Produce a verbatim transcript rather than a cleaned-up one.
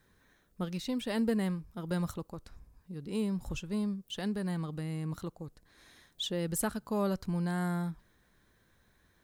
מרגישים שאין ביניהם הרבה מחלוקות. יודעים, חושבים שאין ביניהם הרבה מחלוקות. שבסך הכל התמונה